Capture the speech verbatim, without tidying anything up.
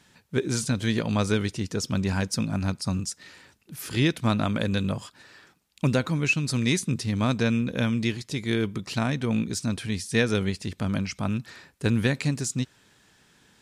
ist es natürlich auch mal sehr wichtig, dass man die Heizung anhat, sonst friert man am Ende noch. Und da kommen wir schon zum nächsten Thema, denn ähm, die richtige Bekleidung ist natürlich sehr, sehr wichtig beim Entspannen. Denn wer kennt es nicht?